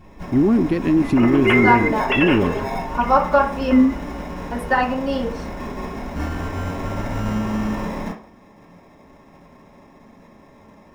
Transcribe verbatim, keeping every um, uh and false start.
You won't get anything more than that anyway. هفكر فيه ما تستعجلنيش.